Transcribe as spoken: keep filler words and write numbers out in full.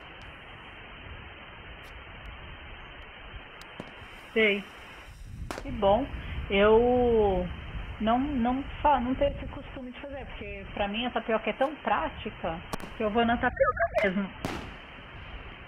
Sei. Que bom. Eu não, não, fa não tenho esse costume de fazer, porque pra mim a tapioca é tão prática que eu vou na tapioca mesmo.